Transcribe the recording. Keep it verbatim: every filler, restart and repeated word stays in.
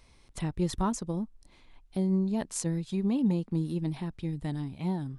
as happy as possible. And yet, sir, you may make me even happier than I am.